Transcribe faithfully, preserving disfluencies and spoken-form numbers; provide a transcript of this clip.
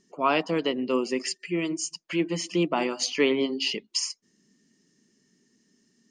quieter than those experienced previously by Australian ships.